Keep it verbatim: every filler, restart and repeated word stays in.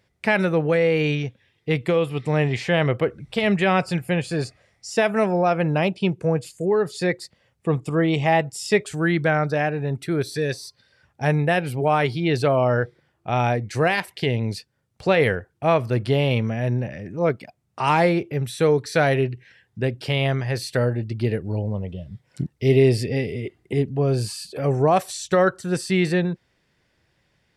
kind of the way it goes with Landry Shamet. But Cam Johnson finishes seven of eleven, nineteen points, four of six from three, had six rebounds, added in two assists, and that is why he is our uh, DraftKings player of the game. And look, I am so excited that Cam has started to get it rolling again. It is it, it was a rough start to the season.